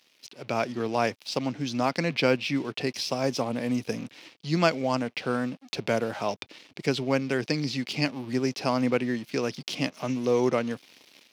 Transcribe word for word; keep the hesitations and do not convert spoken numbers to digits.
about your life, someone who's not going to judge you or take sides on anything, you might want to turn to BetterHelp. Because when there are things you can't really tell anybody or you feel like you can't unload on your